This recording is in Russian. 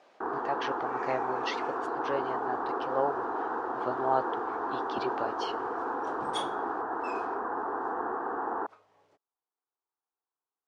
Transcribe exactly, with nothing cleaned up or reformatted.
Мы также помогаем улучшить водоснабжение на Токелау, Вануату и Кирибати.